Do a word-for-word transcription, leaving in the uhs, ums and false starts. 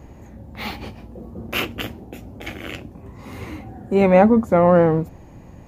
Yeah, man, I cook some ribs.